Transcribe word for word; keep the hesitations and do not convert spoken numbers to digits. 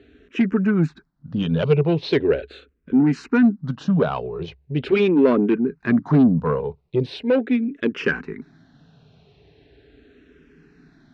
She produced The Inevitable Cigarettes, and we spent the two hours between London and Queenborough in smoking and chatting.